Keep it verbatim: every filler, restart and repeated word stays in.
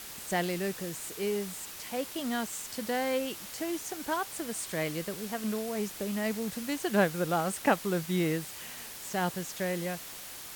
Sally Lucas is taking us today to some parts of Australia that we haven't always been able to visit over the last couple of years. South Australia,